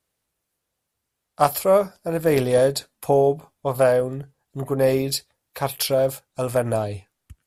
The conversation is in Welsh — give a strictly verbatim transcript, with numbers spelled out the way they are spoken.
Athro anifeiliaid pob o fewn yn gwneud cartref elfennau.